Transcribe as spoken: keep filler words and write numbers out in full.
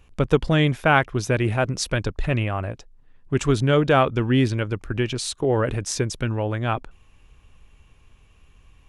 But the plain fact was that he hadn't spent a penny on it, which was no doubt the reason of the prodigious score it had since been rolling up.